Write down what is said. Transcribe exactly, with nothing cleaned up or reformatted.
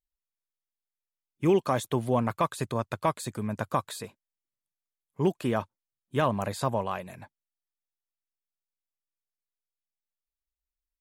Julkaistu vuonna kaksituhattakaksikymmentäkaksi. Lukija Jalmari Savolainen.